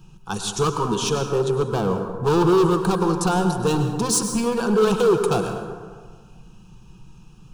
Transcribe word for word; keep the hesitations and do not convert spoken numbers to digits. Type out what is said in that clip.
I struck on the sharp edge of a barrel, rolled over a couple of times, then disappeared under a hay cutter.